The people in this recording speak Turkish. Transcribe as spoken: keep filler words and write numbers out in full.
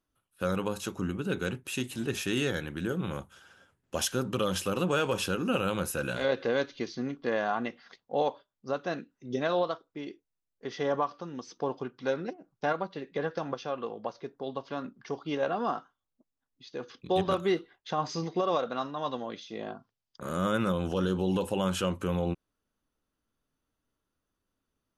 Fenerbahçe kulübü de garip bir şekilde şey yani, biliyor musun? Başka branşlarda baya başarılılar ha mesela. Evet, evet, kesinlikle yani o zaten genel olarak bir şeye baktın mı spor kulüplerine, Fenerbahçe gerçekten başarılı, o basketbolda falan çok iyiler ama işte futbolda Ya, bir şanssızlıkları var, ben anlamadım o işi ya. aynen voleybolda falan şampiyon